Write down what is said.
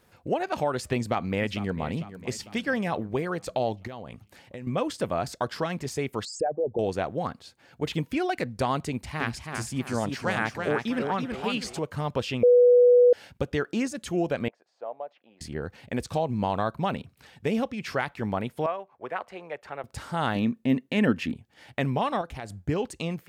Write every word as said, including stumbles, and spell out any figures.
One of the hardest things about managing your money is figuring out where it's all going. And most of us are trying to save for several goals at once, which can feel like a daunting task to see if you're on track or even on pace to accomplishing. But there is a tool that makes it so much easier, and it's called Monarch Money. They help you track your money flow without taking a ton of time and energy. And Monarch has built-in